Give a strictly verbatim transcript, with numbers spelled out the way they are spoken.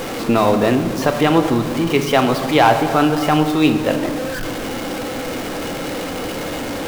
Snowden, sappiamo tutti che siamo spiati quando siamo su internet.